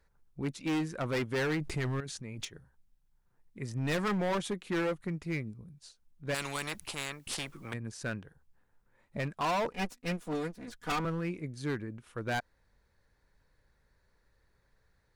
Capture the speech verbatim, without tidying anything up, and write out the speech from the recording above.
which is of a very timorous nature, is never more secure of continuance than when it can keep men asunder, and all its influence is commonly exerted for that